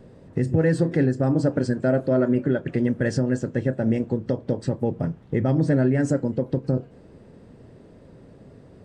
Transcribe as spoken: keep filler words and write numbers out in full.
Es por eso que les vamos a presentar a toda la micro y la pequeña empresa una estrategia también con Tok Tok Zapopan. Eh, vamos en alianza con Tok Tok